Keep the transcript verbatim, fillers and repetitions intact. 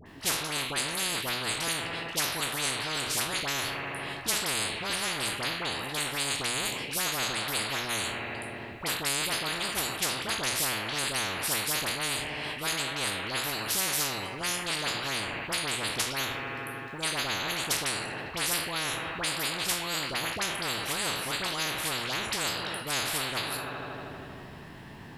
Thời gian qua, Bệnh viện Nhi Trung ương đã tăng cường phối hợp với công an phường Láng Thượng và phường Đọc